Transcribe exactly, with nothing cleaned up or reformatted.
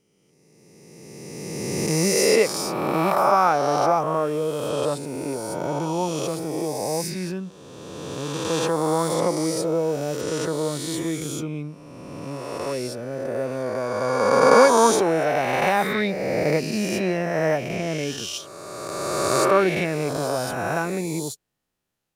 six, five. I dropped Mario Dusty. I've been rolling with Dusty all season. I played Trevor Lawrence a couple weeks ago, and I played Trevor Lawrence this week, assuming ways. I got more stories. I got McCaffrey, I got E T N, I got Cam Akers. I started Cam Akers last week. Not many people